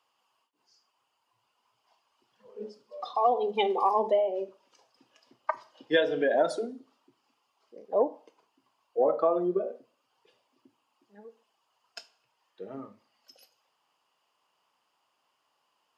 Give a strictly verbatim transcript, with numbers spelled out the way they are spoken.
Calling him all day. He hasn't been answering? Nope. Or calling you back? Nope. Damn.